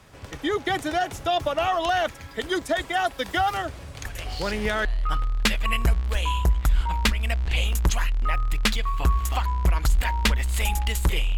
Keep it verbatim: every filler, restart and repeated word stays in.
If you get to that stump on our left, can you take out the gunner? twenty yards. I'm living in the rain. I'm bringing a pain drop. Not to give a fuck, but I'm stuck with the same disdain.